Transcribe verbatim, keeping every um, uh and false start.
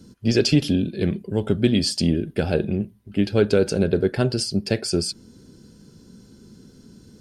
Dieser Titel, im Rockabilly-Stil gehalten, gilt heute als einer der bekanntesten Texas-